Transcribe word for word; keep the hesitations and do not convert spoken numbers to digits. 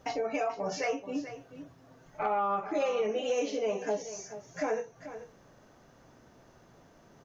national health or safety, uh, creating a mediation and cons con